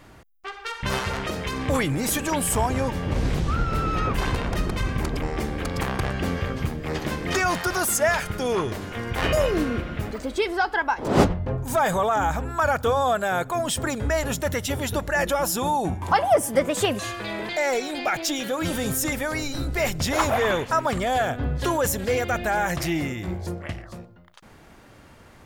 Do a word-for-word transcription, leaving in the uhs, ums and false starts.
O início de um sonho deu tudo certo! Hum, detetives ao trabalho! Vai rolar maratona com os primeiros detetives do Prédio Azul! Olha isso, detetives! É imbatível, invencível e imperdível! Amanhã, duas e meia da tarde!